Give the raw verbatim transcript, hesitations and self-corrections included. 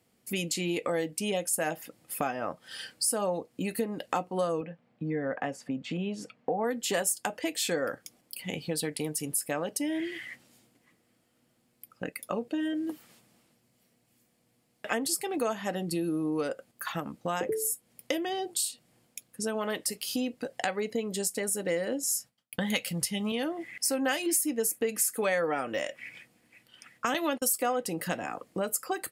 V G or a D X F file. So you can upload your S V Gs or just a picture. Okay, here's our dancing skeleton. Click open. I'm just going to go ahead and do complex image because I want it to keep everything just as it is. I hit continue. So now you see this big square around it. I want the skeleton cut out. Let's click